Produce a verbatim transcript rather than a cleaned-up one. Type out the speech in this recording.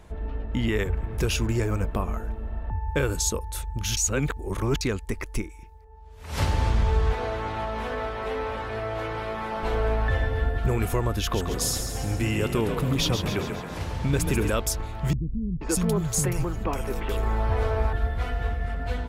Je dashuria jone parë. Edhe sot, gjësën urrëtjel të këti. Në uniformat e shkollës, mbi ato këmisha blu, me stilo laps, videotuan temën bardhe blu.